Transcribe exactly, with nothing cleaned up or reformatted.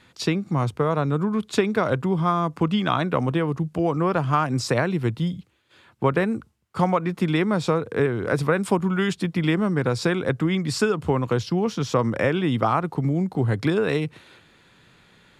tænke mig at spørge dig, når du, du tænker, at du har på din ejendom, og der, hvor du bor, noget, der har en særlig værdi, hvordan kommer det dilemma så, øh, altså hvordan får du løst det dilemma med dig selv, at du egentlig sidder på en ressource, som alle i Varde Kommune kunne have glæde af,